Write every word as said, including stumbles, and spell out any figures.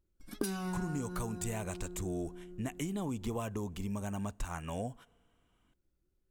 Kurunio kaunti ya gatatu na ina wigi wa andũ ngiri magana matano